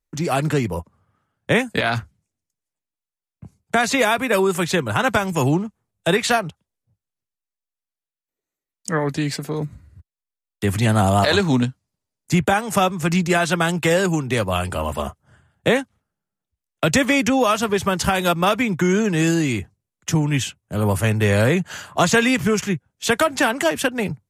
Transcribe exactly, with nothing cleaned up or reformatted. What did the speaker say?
de angriber. Eh? Ja. Der ser Abi derude for eksempel. Han er bange for hunde. Er det ikke sandt? Jo, de er ikke så fede. Det er fordi, han har araber. Alle hunde. De er bange for dem, fordi de har så mange gadehunde der, hvor han kommer fra. Eh? Og det ved du også, hvis man trænger dem op i en gyde nede i Tunis, eller hvor fanden det er, ikke? Og så lige pludselig, så går den til angreb, sådan en.